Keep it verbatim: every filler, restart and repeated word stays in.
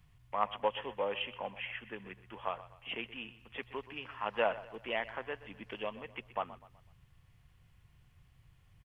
পাঁচ বছর বয়সী কম শিশুদের মৃত্যু হার সেইটি হচ্ছে প্রতি হাজার প্রতি এক হাজার জীবিত জন্মে তিপ্পান্ন।